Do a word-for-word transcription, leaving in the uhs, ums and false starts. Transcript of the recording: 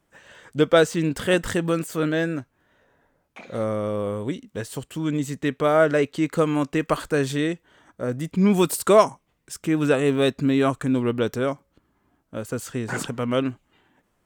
de passer une très très bonne semaine. Euh, oui, bah surtout n'hésitez pas à liker, commenter, partager. Euh, dites-nous votre score. Est-ce que vous arrivez à être meilleur que nos blablateurs? euh, ça, serait, ça serait pas mal.